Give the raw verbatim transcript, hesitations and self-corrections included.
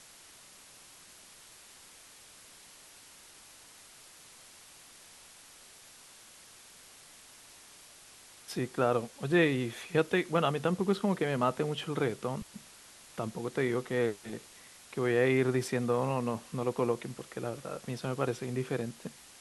Sí, claro. Oye, y fíjate, bueno, a mí tampoco es como que me mate mucho el reggaetón. Tampoco te digo que, que voy a ir diciendo, no, no, no lo coloquen, porque la verdad a mí eso me parece indiferente.